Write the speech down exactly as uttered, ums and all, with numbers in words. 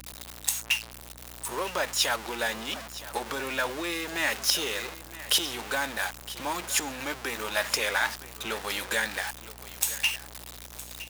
Robert Kyagulanyi obedo lawer me acel ki Uganda ma ochung me bedo latela lobo Uganda.